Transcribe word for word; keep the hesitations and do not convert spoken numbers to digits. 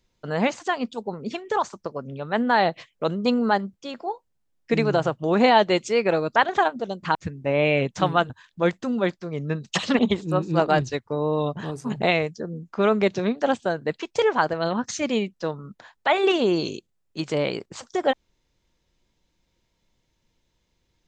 저는 헬스장이 조금 힘들었었거든요. 맨날 런닝만 뛰고, 그리고 나서 음, 뭐 해야 되지? 그러고 다른 사람들은 다 같은데, 음, 저만 멀뚱멀뚱 있는 듯한에 음, 음, 음. 있었어가지고, 맞아. 예, 좀 그런 게 좀 힘들었었는데, 피티를 받으면 확실히 좀 빨리 이제 습득을